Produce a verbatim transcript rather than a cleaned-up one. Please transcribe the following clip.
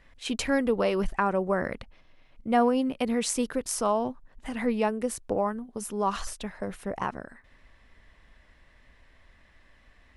she turned away without a word, knowing in her secret soul that her youngest born was lost to her forever.